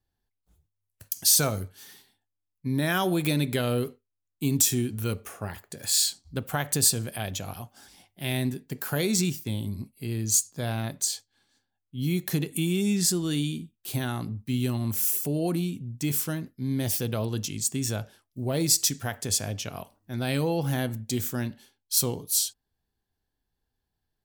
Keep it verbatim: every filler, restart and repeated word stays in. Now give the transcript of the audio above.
So now we're going to go into the practice, the practice of Agile. And the crazy thing is that you could easily count beyond forty different methodologies. These are ways to practice Agile, and they all have different sorts.